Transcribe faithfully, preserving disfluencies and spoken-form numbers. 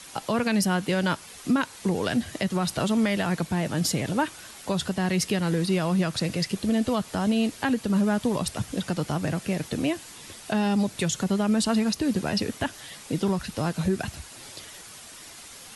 organisaationa mä luulen, että vastaus on meille aika päivän selvä, koska tämä riskianalyysi ja ohjaukseen keskittyminen tuottaa niin älyttömän hyvää tulosta, jos katsotaan verokertymiä. Mutta jos katsotaan myös asiakastyytyväisyyttä, niin tulokset on aika hyvät.